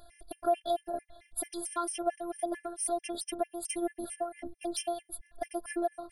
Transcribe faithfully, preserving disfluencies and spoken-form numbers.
such as possible with the number of soldiers to witness to it before him in chains, like a criminal.